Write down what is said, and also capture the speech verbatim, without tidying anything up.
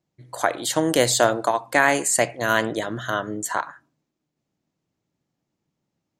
葵涌嘅上角街食晏飲下午茶